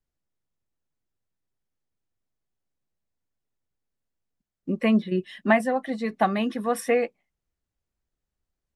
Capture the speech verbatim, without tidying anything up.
Entendi. Mas eu acredito também que você